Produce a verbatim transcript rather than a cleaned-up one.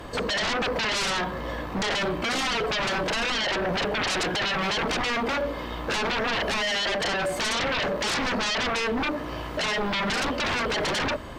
superando con la valentía y con la entrega de la mujer cubana. Pero evidentemente hemos eh, atravesado, estamos ahora mismo en momentos en que tenemos